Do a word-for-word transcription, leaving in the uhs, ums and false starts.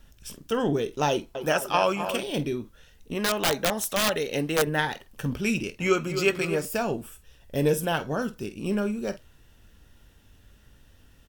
through it. Like, that's all you can do. You know, like, don't start it and then not complete it. You'll be gypping yourself, and it's not worth it. You know, you got...